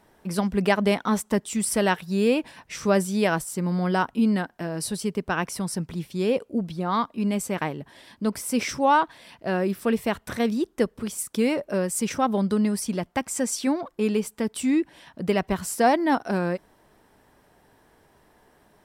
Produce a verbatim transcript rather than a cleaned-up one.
Exemple, garder un statut salarié, choisir à ce moment-là une euh, société par action simplifiée ou bien une S R L. Donc, ces choix, euh, il faut les faire très vite puisque euh, ces choix vont donner aussi la taxation et les statuts de la personne. Euh,